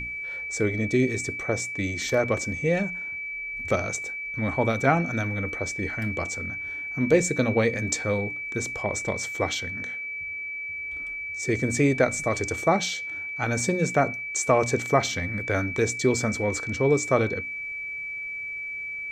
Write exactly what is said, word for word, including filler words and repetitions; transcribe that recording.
So what we're going to do is to press the share button here first. I'm going to hold that down and then we're going to press the home button. I'm basically going to wait until this part starts flashing. So you can see that started to flash, and as soon as that started flashing, then this DualSense wireless controller started